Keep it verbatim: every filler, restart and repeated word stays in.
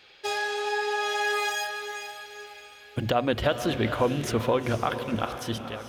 Und damit herzlich willkommen zur Folge achtundachtzig der